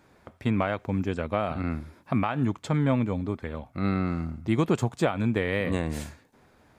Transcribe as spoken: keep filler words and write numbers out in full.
잡힌 마약 범죄자가 음. 한 만 육천 명 정도 돼요. 음. 이것도 적지 않은데 예, 예.